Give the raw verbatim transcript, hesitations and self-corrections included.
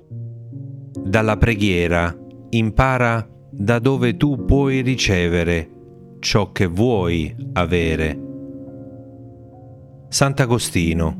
Dalla preghiera impara da dove tu puoi ricevere ciò che vuoi avere. Sant'Agostino.